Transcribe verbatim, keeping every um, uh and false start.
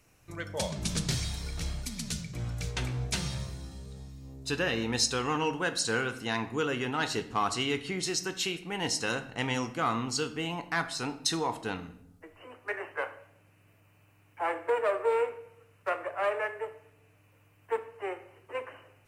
Report. Today, Mister Ronald Webster of the Anguilla United Party accuses the Chief Minister, Emil Guns, of being absent too often. The Chief Minister has been away from the island fifty-six